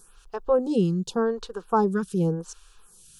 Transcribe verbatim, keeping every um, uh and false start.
Eponine turned to the five ruffians.